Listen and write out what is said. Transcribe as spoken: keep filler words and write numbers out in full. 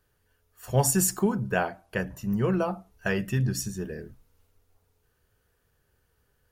Francesco da Catignola a été de ses élèves.